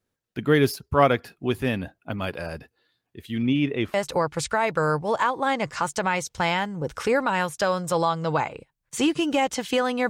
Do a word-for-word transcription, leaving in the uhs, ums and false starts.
The greatest product within, I might add. If you need a f- or prescriber will outline a customized plan with clear milestones along the way, so you can get to feeling your